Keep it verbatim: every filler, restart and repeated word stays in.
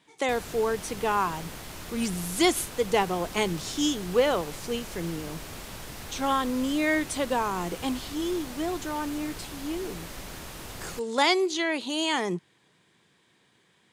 therefore to God. Resist the devil, and he will flee from you. Draw near to God, and he will draw near to you. Cleanse your hand